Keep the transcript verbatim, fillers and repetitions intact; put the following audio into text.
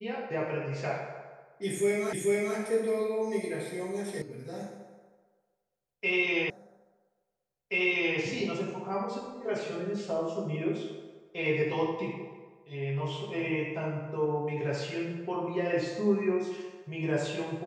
de aprendizaje. Y fue más, y fue más que todo migración hacia, ¿verdad? Eh, eh, sí, nos enfocamos en migración en Estados Unidos eh, de todo tipo. Eh, no so- eh, tanto migración por vía de estudios, migración